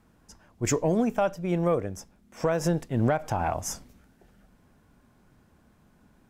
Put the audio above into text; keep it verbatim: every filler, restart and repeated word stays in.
which were only thought to be in rodents, present in reptiles.